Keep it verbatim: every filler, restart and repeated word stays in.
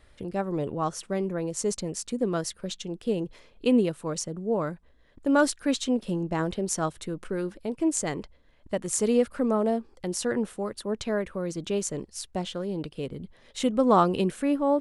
government whilst rendering assistance to the Most Christian King in the aforesaid war, the Most Christian King bound himself to approve and consent that the city of Cremona and certain forts or territories adjacent, specially indicated, should belong in freehold